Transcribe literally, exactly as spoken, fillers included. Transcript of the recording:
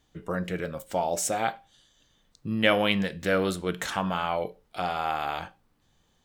burnt it in the fall set, knowing that those would come out uh,